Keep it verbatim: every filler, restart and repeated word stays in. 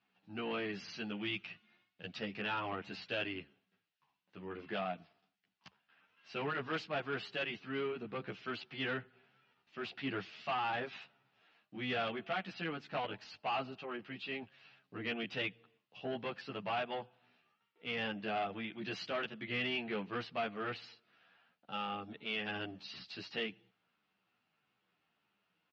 noise in the week and take an hour to study the Word of God. So we're going to verse-by-verse study through the book of First Peter, First Peter five. We uh, we practice here what's called expository preaching, where again we take whole books of the Bible, and uh, we, we just start at the beginning and go verse by verse, um, and just take